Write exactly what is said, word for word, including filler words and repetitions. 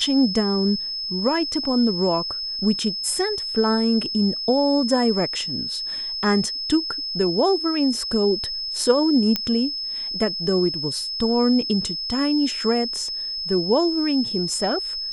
crashing down right upon the rock, which it sent flying in all directions, and took the wolverine's coat so neatly that though it was torn into tiny shreds, the wolverine himself